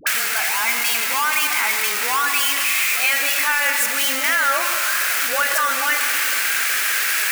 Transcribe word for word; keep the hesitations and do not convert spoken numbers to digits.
But add me wanting, add me wanting, and because we know what's on what